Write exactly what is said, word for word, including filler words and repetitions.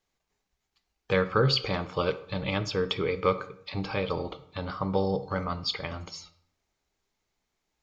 Their first pamphlet, in answer to a book entitled An Humble Remonstrance.